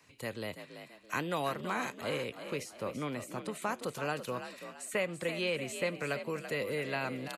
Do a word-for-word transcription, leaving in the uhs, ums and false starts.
a norma, e questo non è stato fatto. Tra l'altro sempre ieri, sempre la Corte, eh, la